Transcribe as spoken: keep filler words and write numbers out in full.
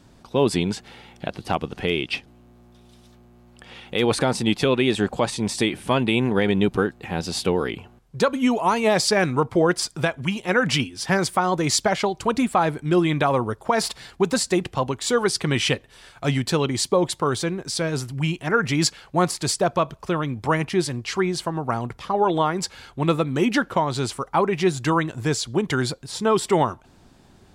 closings at the top of the page. A Wisconsin utility is requesting state funding. Raymond Newport has a story. W I S N reports that We Energies has filed a special twenty-five million dollars request with the State Public Service Commission. A utility spokesperson says We Energies wants to step up clearing branches and trees from around power lines, one of the major causes for outages during this winter's snowstorm.